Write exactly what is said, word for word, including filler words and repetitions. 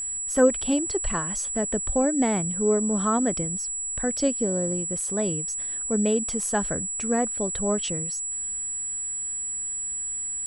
So it came to pass that the poor men who were Muhammadans, particularly the slaves, were made to suffer dreadful tortures.